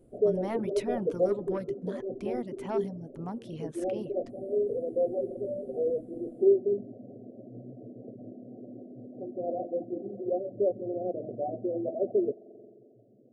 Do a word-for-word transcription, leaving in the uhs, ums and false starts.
When the man returned, the little boy did not dare to tell him that the monkey had escaped.